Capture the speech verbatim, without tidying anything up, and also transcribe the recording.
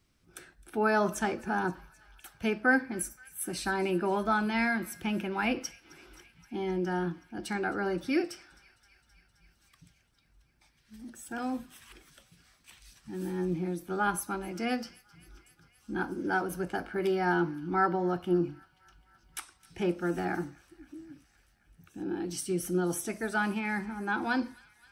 foil type uh, paper. It's, it's a shiny gold on there. It's pink and white. And uh, that turned out really cute. Like so. And then here's the last one I did. Not, that was with that pretty uh, marble looking paper there. And I just used some little stickers on here on that one.